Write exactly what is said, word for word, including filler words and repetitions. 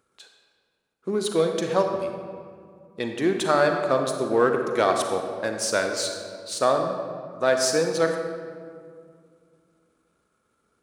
Who is going to help me? In due time comes the word of the gospel and says, Son, thy sins are